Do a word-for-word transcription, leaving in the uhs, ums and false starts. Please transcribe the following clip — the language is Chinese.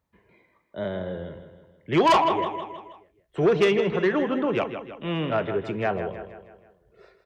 呃，刘老爷昨天用他的肉炖豆角，嗯啊，这个惊艳了我。